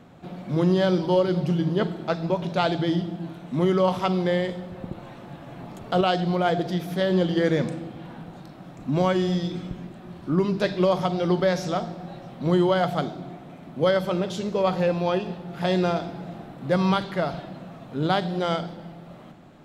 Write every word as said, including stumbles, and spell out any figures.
mu ñeel mboolem jullit ñëpp ak mbokki taalibe yi muy loo xam ne Alaaji Moulay da ciy feeñal yéeneem mooy lum teg loo xam ne lu bees la muy woyafal woyafal nag suñ ko waxee mooy xëy na dem Màkka laaj na